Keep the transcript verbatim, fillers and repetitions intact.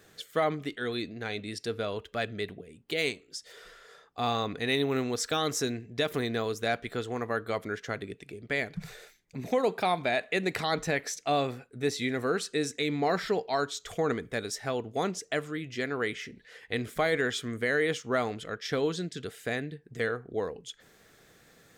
from the early nineties, developed by Midway Games. Um, and anyone in Wisconsin definitely knows that because one of our governors tried to get the game banned. Mortal Kombat, in the context of this universe, is a martial arts tournament that is held once every generation, and fighters from various realms are chosen to defend their worlds.